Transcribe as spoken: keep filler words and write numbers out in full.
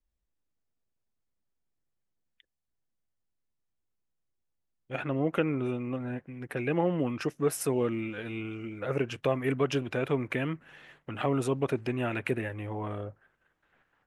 احنا ممكن ن- نكلمهم ونشوف بس هو الافريج بتاعهم ايه، البادجت بتاعتهم كام، ونحاول نظبط الدنيا على كده يعني. هو